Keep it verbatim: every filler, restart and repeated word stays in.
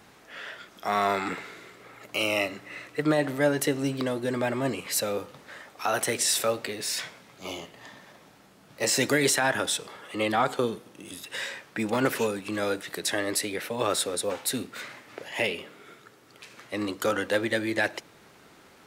Um, and they've made a relatively, you know, good amount of money. So all it takes is focus, and it's a great side hustle. And then also, it'd be wonderful, you know, if you could turn into your full hustle as well too. But hey, and then go to w w w dot